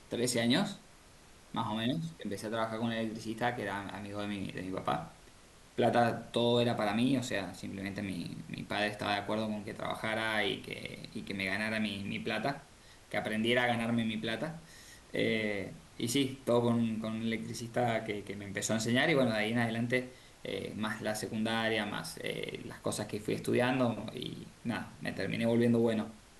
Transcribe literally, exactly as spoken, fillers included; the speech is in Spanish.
trece años, más o menos. Empecé a trabajar con un electricista que era amigo de mi, de mi papá. Plata, todo era para mí, o sea, simplemente mi, mi padre estaba de acuerdo con que trabajara y que, y que me ganara mi, mi plata, que aprendiera a ganarme mi plata. Eh, y sí, todo con, con un electricista que, que me empezó a enseñar y bueno, de ahí en adelante eh, más la secundaria, más eh, las cosas que fui estudiando y nada, me terminé volviendo bueno.